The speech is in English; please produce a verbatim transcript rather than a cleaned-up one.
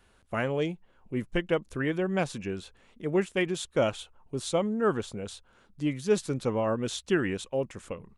Finally, we've picked up three of their messages in which they discuss, with some nervousness, the existence of our mysterious ultrophone.